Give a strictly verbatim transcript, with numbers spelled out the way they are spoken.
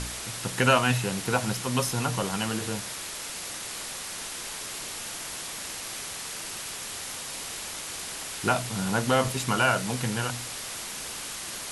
طب كده ماشي، يعني كده هنصطاد بس هناك ولا هنعمل ايه تاني؟ لا هناك بقى مفيش ملاعب ممكن نلعب.